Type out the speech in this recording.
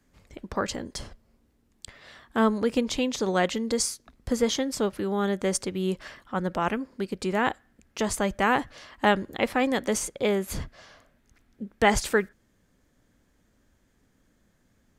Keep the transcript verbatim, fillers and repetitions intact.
important. Um, we can change the legend disposition. So if we wanted this to be on the bottom, we could do that just like that. Um, I find that this is best for